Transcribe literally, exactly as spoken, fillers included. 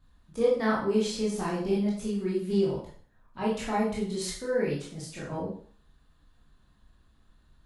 did not wish his identity revealed. I tried to discourage Mister O.